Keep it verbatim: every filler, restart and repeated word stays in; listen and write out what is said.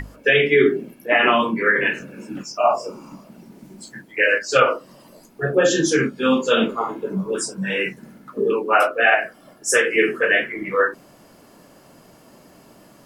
Thank you, panel and organizing this. It's awesome. It's good together. So my question sort of builds on a comment that Melissa made a little while back. This idea of connecting the org